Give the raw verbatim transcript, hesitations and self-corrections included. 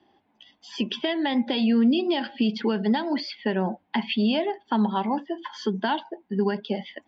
Seg tama n tayunin iɣef yettwabna usefru, afyir, tameɣrut, taṣeddart d wakat.